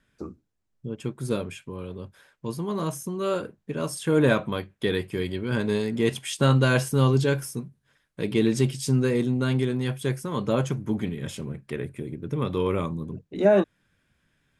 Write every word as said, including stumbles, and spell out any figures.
Ya çok güzelmiş bu arada. O zaman aslında biraz şöyle yapmak gerekiyor gibi. Hani geçmişten dersini alacaksın. Ya gelecek için de elinden geleni yapacaksın ama daha çok bugünü yaşamak gerekiyor gibi, değil mi? Doğru anladım. Yani